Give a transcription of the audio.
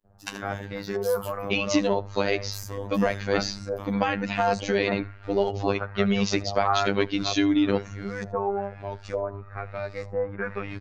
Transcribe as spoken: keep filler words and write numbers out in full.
Eating oat flakes for breakfast, combined with hard training, will hopefully give me six packs for working soon enough.